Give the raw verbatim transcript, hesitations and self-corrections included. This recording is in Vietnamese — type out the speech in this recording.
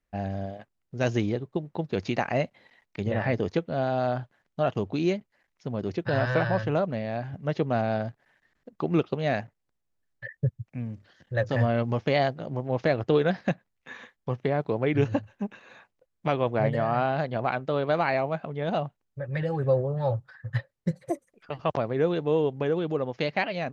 à, ra gì ấy, cũng cũng kiểu chị đại ấy, kiểu như là hay Dạ. tổ chức ờ, nó là thủ quỹ ấy, xong rồi tổ chức uh, flash mob cho À, lớp này, nói chung là cũng lực lắm nha. Ừ. lực Xong hả? rồi một phe một, một phe của tôi nữa, một phe của mấy Ừ. đứa bao gồm cả Mấy đứa, nhỏ nhỏ bạn tôi bye bye ông á, ông nhớ không? mấy, mấy đứa Weibo đúng không? Không, không phải mấy đứa Weibo, mấy đứa Weibo là một phe khác đấy nha,